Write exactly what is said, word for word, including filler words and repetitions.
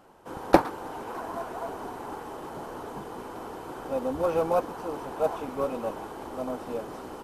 Da može matica da se kači gori na nosijac.